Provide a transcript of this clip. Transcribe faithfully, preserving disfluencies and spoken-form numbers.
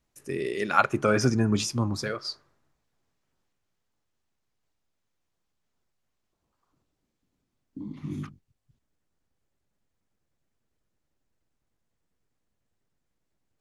este, el arte y todo eso, tienes muchísimos museos.